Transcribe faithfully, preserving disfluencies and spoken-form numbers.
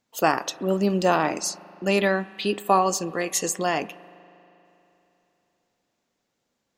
Flat. William dies. Later, Pete falls and breaks his leg.